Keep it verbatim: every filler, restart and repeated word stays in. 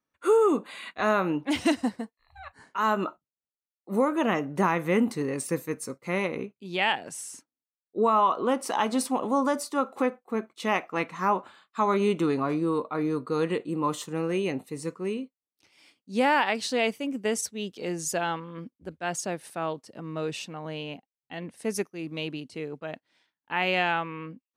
Whew. Um, um, we're gonna dive into this if it's okay. Yes. Well, let's. I just want. Well, let's do a quick, quick check. Like, how how are you doing? Are you are you good emotionally and physically? Yeah, actually, I think this week is um the best I've felt emotionally and physically, maybe too. But I um